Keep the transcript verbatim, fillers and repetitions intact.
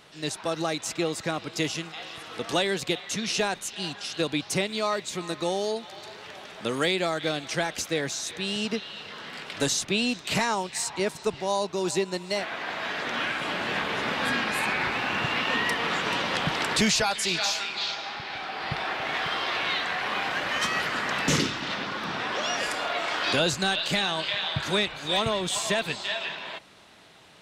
In this Bud Light skills competition, the players get two shots each. They'll be ten yards from the goal. The radar gun tracks their speed. The speed counts if the ball goes in the net. Two shots each. Does not count. Quint one oh seven.